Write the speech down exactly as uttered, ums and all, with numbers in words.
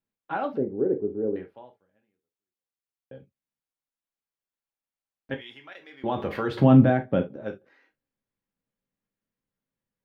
I don't think Riddick was really at fault for any of it. Maybe he might maybe want the first one back, but uh,